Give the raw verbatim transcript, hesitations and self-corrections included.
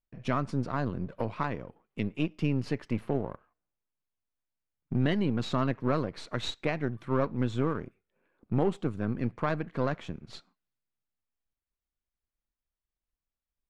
at Johnson's Island, Ohio, in eighteen sixty-four. Many Masonic relics are scattered throughout Missouri, most of them in private collections.